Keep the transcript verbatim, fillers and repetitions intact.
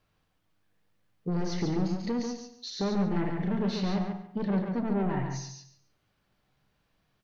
Les finestres són d'arc rebaixat i rectangulars.